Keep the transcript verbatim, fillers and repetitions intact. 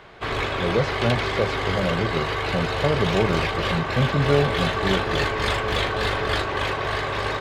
The West Branch Susquehanna River forms part of the border between Clintonville and Clearfield.